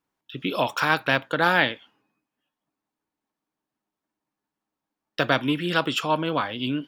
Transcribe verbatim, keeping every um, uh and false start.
ที่พี่ออกค่า Grab ก็ได้ แต่แบบนี้พี่รับผิดชอบไม่ไหวอิ๊ง